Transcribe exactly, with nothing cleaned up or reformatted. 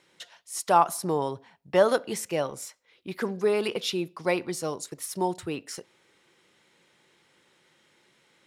Start small, build up your skills. You can really achieve great results with small tweaks